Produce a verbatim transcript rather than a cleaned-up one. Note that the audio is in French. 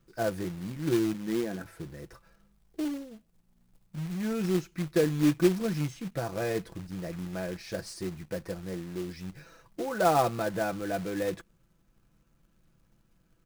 avait mis le nez à la fenêtre. « Oh, vieux hospitalier, que vois-je ici paraître ?» dit l'animal chassé du paternel logis. « Oh là, madame la belette,